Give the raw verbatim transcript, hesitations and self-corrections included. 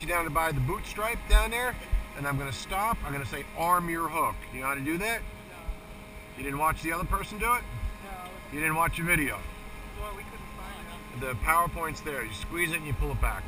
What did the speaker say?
Down by the boot stripe down there, and I'm going to stop. I'm going to say arm your hook. You know how to do that? No. You didn't watch the other person do it? No. You didn't watch the video? Well, we couldn't find it. The PowerPoint's there. You squeeze it and you pull it back.